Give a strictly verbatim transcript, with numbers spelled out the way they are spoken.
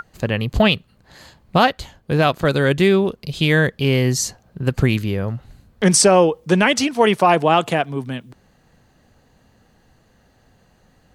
at any point. But without further ado, here is the preview. And so the nineteen forty-five Wildcat movement